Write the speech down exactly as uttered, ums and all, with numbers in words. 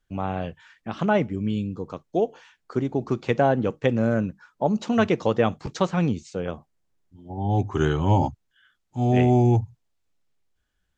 정말 하나의 묘미인 것 같고, 그리고 그 계단 옆에는 엄청나게 거대한 부처상이 있어요. 어, 그래요. 네. 어,